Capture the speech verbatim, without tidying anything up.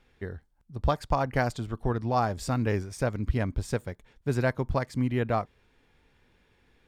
Here. The Plex podcast is recorded live Sundays at seven p.m. Pacific. Visit echoplex media dot com.